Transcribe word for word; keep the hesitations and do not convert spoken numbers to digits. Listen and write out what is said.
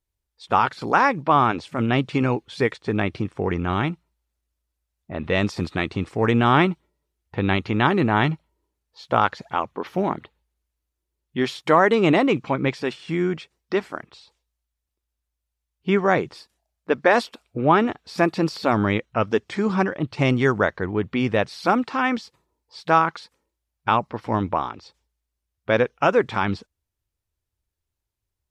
Stocks lagged bonds from nineteen oh six to nineteen forty-nine, and then since nineteen forty-nine to nineteen ninety-nine, stocks outperformed. Your starting and ending point makes a huge difference. He writes, the best one-sentence summary of the two hundred ten-year record would be that sometimes stocks outperform bonds, but at other times